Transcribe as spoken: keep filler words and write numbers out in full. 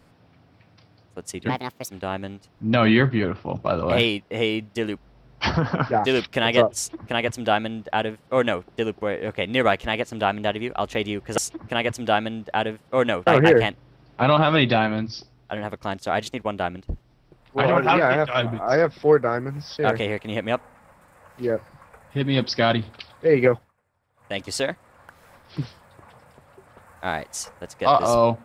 Let's see. Do I have enough for some diamond? No, you're beautiful, by the way. Hey, hey, Dilup. Yeah. Dilup, can I get up? can I get some diamond out of? Oh no, Dilup. Wait, okay, nearby. Can I get some diamond out of you? I'll trade you. Cause can I get some diamond out of? Oh no, oh, I, I can't. I don't have any diamonds. I don't have a client star. I just need one diamond. Well, I don't have yeah, I have, diamonds. I have four diamonds. Here. Okay, here. Can you hit me up? Yeah. Hit me up, Scotty. There you go. Thank you, sir. All right, let's get uh -oh. this.